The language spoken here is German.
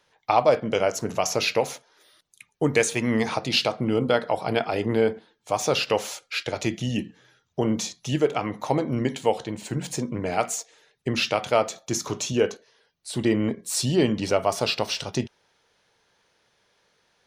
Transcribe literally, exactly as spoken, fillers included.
arbeiten bereits mit Wasserstoff. Und deswegen hat die Stadt Nürnberg auch eine eigene Wasserstoffstrategie. Und die wird am kommenden Mittwoch, den fünfzehnten März, im Stadtrat diskutiert. Zu den Zielen dieser Wasserstoffstrategie